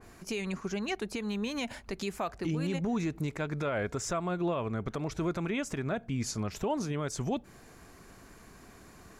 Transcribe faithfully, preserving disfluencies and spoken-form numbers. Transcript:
Детей у них уже нету, тем не менее, такие факты и были. И не будет никогда, это самое главное, потому что в этом реестре написано, что он занимается вот...